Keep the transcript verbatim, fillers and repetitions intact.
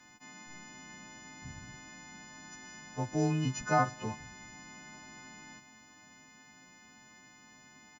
Пополнить карту.